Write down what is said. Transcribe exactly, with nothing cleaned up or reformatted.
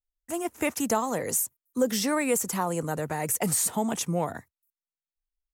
at fifty dollars. Luxurious Italian leather bags, and so much more.